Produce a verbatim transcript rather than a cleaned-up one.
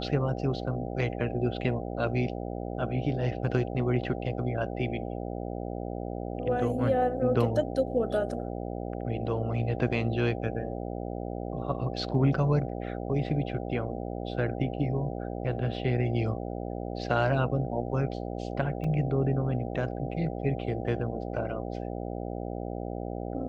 उसके बाद से उसका वेट करते थे। उसके अभी अभी की लाइफ में तो इतनी बड़ी छुट्टियां कभी आती भी नहीं। दो वही यार, वो दो कितना दुख होता था। वही दो महीने तक एंजॉय कर रहे हैं। अब स्कूल का वर्क, कोई सी भी छुट्टियां हो, सर्दी की हो या दशहरे की हो, सारा अपन होमवर्क स्टार्टिंग के दो दिनों में निपटा के फिर खेलते थे मस्त आराम से।